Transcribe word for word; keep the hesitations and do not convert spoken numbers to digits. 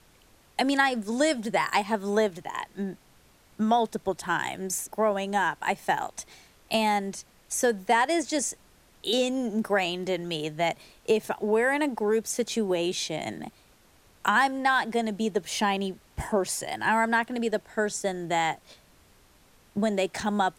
I mean, I've lived that. I have lived that m- multiple times growing up, I felt. And so that is just ingrained in me that if we're in a group situation, I'm not going to be the shiny person, or I'm not going to be the person that when they come up